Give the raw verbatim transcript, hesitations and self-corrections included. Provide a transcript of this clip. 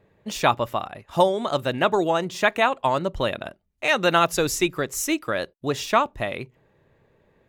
Shopify, home of the number one checkout on the planet. And the not-so-secret secret with Shop Pay.